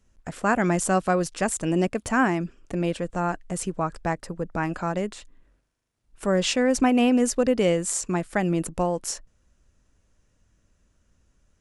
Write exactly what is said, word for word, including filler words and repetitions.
I flatter myself I was just in the nick of time, the Major thought as he walked back to Woodbine Cottage. For as sure as my name is what it is, my friend means a bolt.